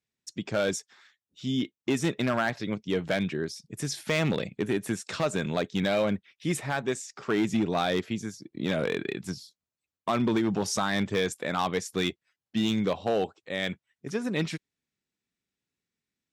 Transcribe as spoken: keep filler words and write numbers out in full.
It's because he isn't interacting with the Avengers. It's his family. It's, it's his cousin, like, you know, and he's had this crazy life. He's this, you know, it, it's this unbelievable scientist and obviously being the Hulk. And it's just an interesting